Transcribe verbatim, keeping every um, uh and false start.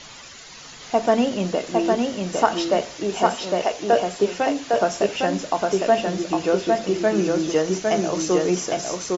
happening in that way, happening in that such way, that it has impacted it has different perceptions of different individuals with different religions and also races.